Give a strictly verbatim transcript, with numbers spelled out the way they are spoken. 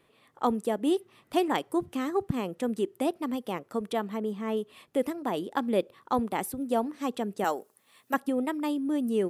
Ông cho biết, thấy loại cúc khá hút hàng trong dịp Tết năm hai nghìn không trăm hai mươi hai, từ tháng bảy âm lịch, ông đã xuống giống hai trăm chậu. Mặc dù năm nay mưa nhiều